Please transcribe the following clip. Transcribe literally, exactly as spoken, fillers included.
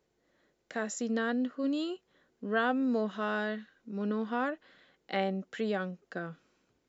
Kasinadhuni Ram Manohar and Priyanka